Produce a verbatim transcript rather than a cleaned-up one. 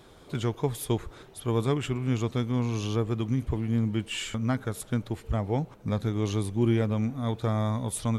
Działkowców sprowadzały się również do tego, że według nich powinien być nakaz skrętu w prawo, dlatego że z góry jadą auta od strony